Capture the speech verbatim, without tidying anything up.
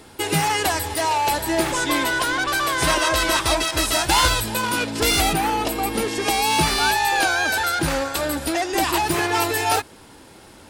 غيرك ده هتمشي سلام يا حب سلام مفيش غيرك اللي يحبنا بيحب